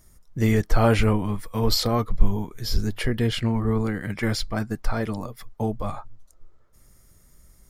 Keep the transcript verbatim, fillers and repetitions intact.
The Itajo of Osogbo is the traditional ruler addressed by the title of Oba.